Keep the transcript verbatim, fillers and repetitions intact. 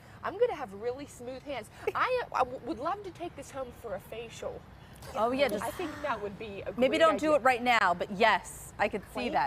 I'm going to have really smooth hands. I, I would love to take this home for a facial. Oh yeah, just, I think that would be a great maybe don't idea. do it right now, but yes, I could see Wait. that.